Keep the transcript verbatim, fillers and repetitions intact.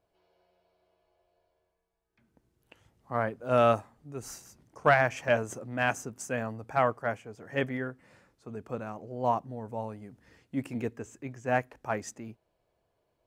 All right, uh, this crash has a massive sound. The power crashes are heavier, so they put out a lot more volume. You can get this exact Paiste